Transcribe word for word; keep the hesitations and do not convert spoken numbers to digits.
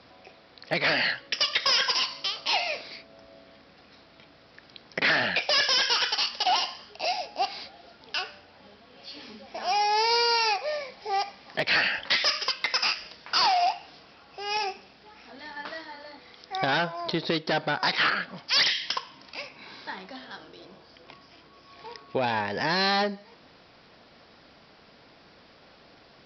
Hả? Chị suy chập à? Ai khả? Tại cái hàng biển.晚安。